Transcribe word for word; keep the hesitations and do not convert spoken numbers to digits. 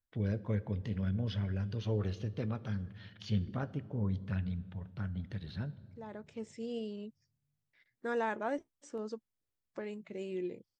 puede que continuemos hablando sobre este tema tan simpático y tan importante, interesante. Claro que sí. No, la verdad, eso es súper increíble.